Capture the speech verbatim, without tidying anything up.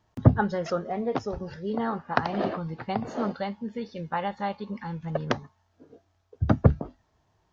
Am Saisonende zogen Trainer und Verein die Konsequenzen und trennten sich im beiderseitigen Einvernehmen.